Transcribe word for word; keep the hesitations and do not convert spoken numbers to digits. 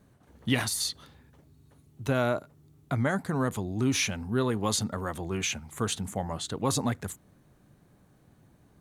Yes. The American Revolution really wasn't a revolution, first and foremost. It wasn't like the